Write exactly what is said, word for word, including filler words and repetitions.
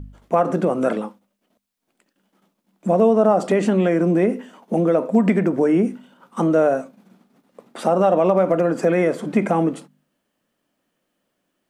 பார்த்துட்டு வந்துடலாம். வதோதரா ஸ்டேஷனில் இருந்து உங்களை கூட்டிக்கிட்டு போய் அந்த சர்தார் வல்லபாய் பட்டேல் சிலையை சுற்றி காமிச்சு